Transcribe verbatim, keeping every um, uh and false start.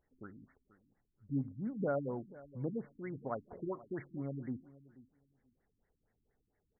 Did you know ministries like Court Christianity